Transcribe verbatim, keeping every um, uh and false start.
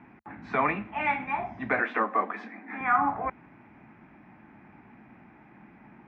Sony? And this? You better start focusing. No.